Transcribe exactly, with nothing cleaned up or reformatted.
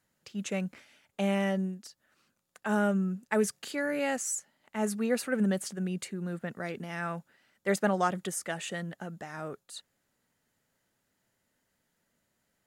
teaching. And um, I was curious, as we are sort of in the midst of the Me Too movement right now, there's been a lot of discussion about